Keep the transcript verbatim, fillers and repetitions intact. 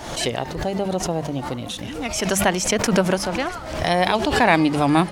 A tutaj do Wrocławia to niekoniecznie. Jak się dostaliście tu do Wrocławia? E, autokarami dwoma.